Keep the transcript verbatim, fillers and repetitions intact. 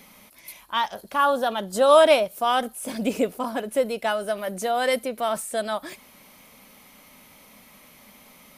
A causa maggiore, forza di forze di causa maggiore ti possono